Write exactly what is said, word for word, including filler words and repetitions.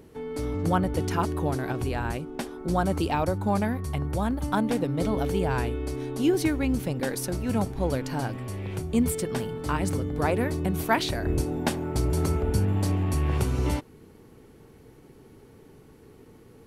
One at the top corner of the eye, one at the outer corner, and one under the middle of the eye. Use your ring finger so you don't pull or tug. Instantly, eyes look brighter and fresher.